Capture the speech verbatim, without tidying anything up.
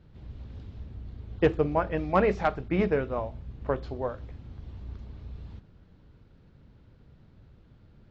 If the mo and monies have to be there, though, for it to work.